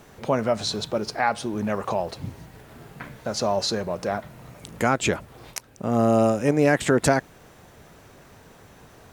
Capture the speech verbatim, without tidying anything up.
point of emphasis, but it's absolutely never called. That's all I'll say about that. Gotcha. Uh, in the extra attack